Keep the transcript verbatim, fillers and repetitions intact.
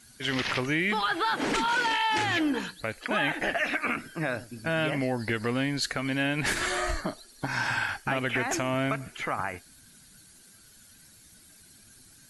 Engaging with Khalid. For the fallen! I think. uh, and yes. More Gibberlings coming in. Not I a good time. But try.